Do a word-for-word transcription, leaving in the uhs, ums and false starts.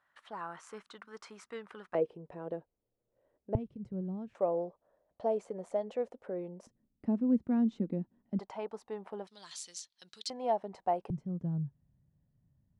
Flour sifted with a teaspoonful of baking powder. Make into a large roll, place in the centre of the prunes, cover with brown sugar and a tablespoonful of molasses and put in the oven to bake until done.